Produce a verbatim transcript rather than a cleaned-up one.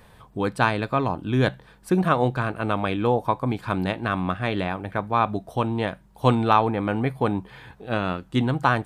หัวใจแล้วก็หลอดเลือดซึ่งทางองค์การอนามัยโลกเขาก็มีคำแนะนำมาให้แล้วนะครับว่าบุคคลเนี่ยคนเราเนี่ยมันไม่ควรเอ่อกินน้ำตาล